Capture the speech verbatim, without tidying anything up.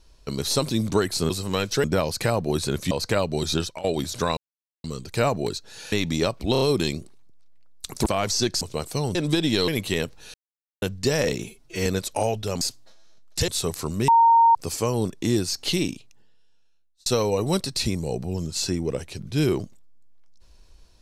I mean, if something breaks in if I train Dallas Cowboys, and if you Dallas Cowboys, there's always drama in the Cowboys. Maybe uploading five, six with my phone in video training camp a day, and it's all done. So for me, the phone is key. So I went to T-Mobile and to see what I could do.